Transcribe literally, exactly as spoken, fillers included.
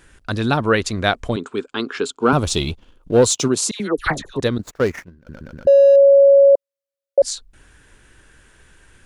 and elaborating that point with anxious gravity was to receive a practical demonstration.